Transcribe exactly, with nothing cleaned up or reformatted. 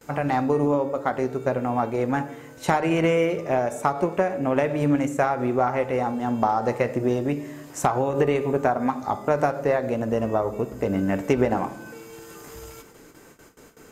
මට නැඹුරුව ඔබ කටයුතු කරනවා වගේම ශරීරයේ සතුට නොලැබීම නිසා විවාහයට යම් යම් බාධක ඇති වේවි. සහෝදරයෙකුට තරමක් අප්‍රතත්වයක් ගෙන දෙන බවකුත් පෙනෙන්නට තිබෙනවා.